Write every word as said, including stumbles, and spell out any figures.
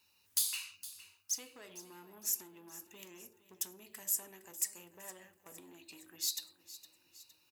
Siku ya Jumamosi na Jumapili hutumika sana katika ibada kwa dini ya Kikristo.